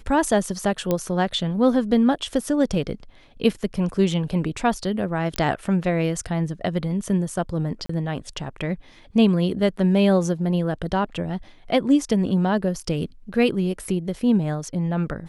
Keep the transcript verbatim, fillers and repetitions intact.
process of sexual selection will have been much facilitated, if the conclusion can be trusted, arrived at from various kinds of evidence in the supplement to the ninth chapter, namely that the males of many Lepidoptera, at least in the imago state, greatly exceed the females in number.